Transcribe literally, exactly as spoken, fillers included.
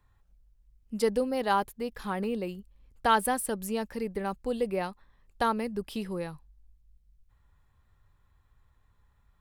ਜਦੋਂ ਮੈਂ ਰਾਤ ਦੇ ਖਾਣੇ ਲਈ ਤਾਜ਼ਾ ਸਬਜ਼ੀਆਂ ਖ਼ਰੀਦਣਾ ਭੁੱਲ ਗਿਆ ਤਾਂ ਮੈਂ ਦੁਖੀ ਹੋਇਆ।